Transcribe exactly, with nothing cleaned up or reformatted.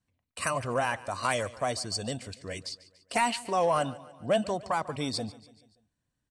counteract the higher prices and interest rates, cash flow on rental properties and